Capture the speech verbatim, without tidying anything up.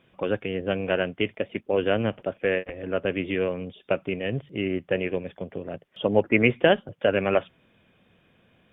cosa que ens han garantit que s'hi posen per fer les revisions pertinents i tenir-ho més controlat. Som optimistes, estarem a les